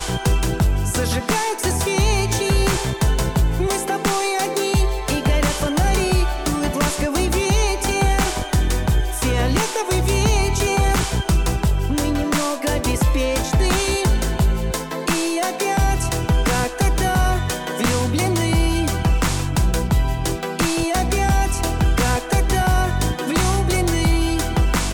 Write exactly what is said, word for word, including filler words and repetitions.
Зажигаются свечи, мы с тобой одни, и горят фонари. Дует ласковый ветер, фиолетовый вечер. Мы немного беспечны, и опять, как тогда, влюблены. И опять, как тогда, влюблены.